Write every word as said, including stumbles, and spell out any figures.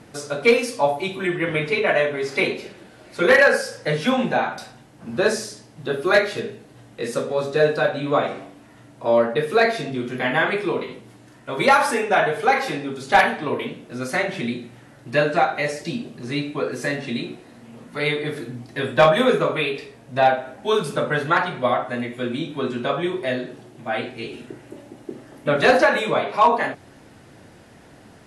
It's a case of equilibrium maintained at every stage. So let us assume that this deflection is suppose delta dy, or deflection due to dynamic loading. Now we have seen that deflection due to static loading is essentially delta st is equal essentially if, if W is the weight that pulls the prismatic bar, then it will be equal to W L by A. Now delta dy, how can